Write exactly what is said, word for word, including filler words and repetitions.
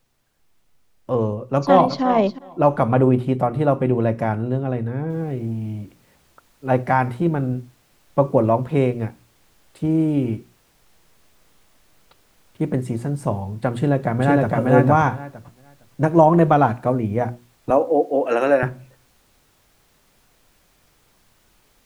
เออแล้วก็ใช่ใช่เรากลับมาดูอีกทีตอนที่เราไปดูรายการเรื่องอะไรนะไอ้รายการที่มันประกวดร้องเพลงอ่ะที่ที่เป็นซีซั่นสองจำชื่อรายการไม่ได้แต่เผอิญว่านักร้องในบัลลาดเกาหลีอ่ะแล้วโอโอแล้วก็เลยนะ